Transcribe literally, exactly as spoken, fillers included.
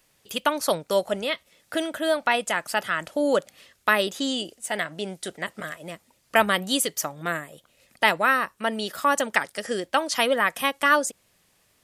ที่ต้องส่งตัวคนเนี้ยขึ้นเครื่องไปจากสถานทูตไปที่สนามบินจุดนัดหมายเนี่ยประมาณยี่สิบสองไมล์แต่ว่ามันมีข้อจำกัดก็คือต้องใช้เวลาแค่เก้าสิบ